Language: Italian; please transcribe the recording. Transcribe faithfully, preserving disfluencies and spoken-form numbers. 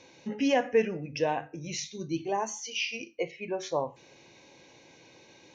Compì a Perugia gli studi classici e filosofici.